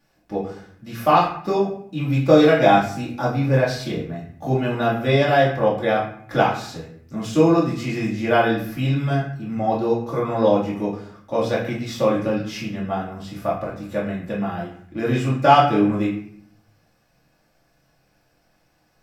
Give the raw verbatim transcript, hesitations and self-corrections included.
Di fatto invitò i ragazzi a vivere assieme, come una vera e propria classe. Non solo decise di girare il film in modo cronologico, cosa che di solito al cinema non si fa praticamente mai. Il risultato è uno dei